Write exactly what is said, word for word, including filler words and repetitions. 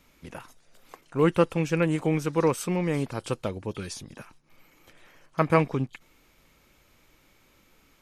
로이터 통신은 이 공습으로 이십 명이 다쳤다고 보도했습니다. 한편 군